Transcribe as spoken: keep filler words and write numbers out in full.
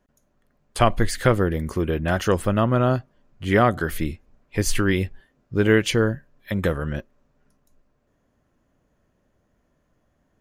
Topics covered included natural phenomena, geography, history, literature, and government.